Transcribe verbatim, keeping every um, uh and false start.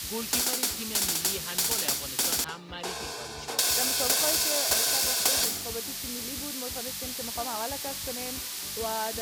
گلکیپر تیم ملی هندبال افغانستان هم معرفی خواهید شد. در مسابقه که انتخاباتی ملی بود ما تونستیم که مقام اول کسب کنیم و